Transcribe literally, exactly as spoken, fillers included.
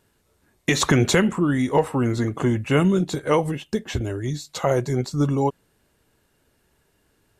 Its contemporary offerings include German to Elvish dictionaries tied into the Lord.